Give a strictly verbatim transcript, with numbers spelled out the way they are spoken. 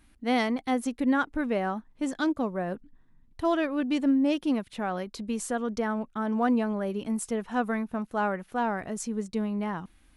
Then, as he could not prevail, his uncle wrote, told her it would be the making of Charlie to be settled down on one young lady instead of hovering from flower to flower as he was doing now.